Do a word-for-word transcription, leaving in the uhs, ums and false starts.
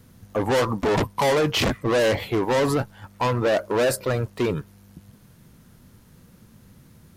Wartburg College, where he was on the wrestling team.